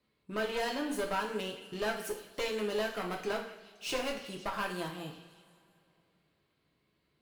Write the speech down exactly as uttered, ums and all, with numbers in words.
ملیالم زبان میں لفظ تینملا کا مطلب شہد کی پہاڑیاں ہیں۔